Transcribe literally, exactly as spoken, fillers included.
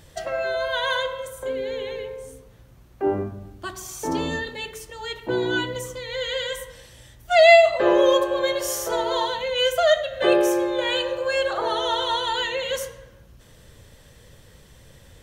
Trances, but still makes no advances. The old woman sighs and makes languid eyes.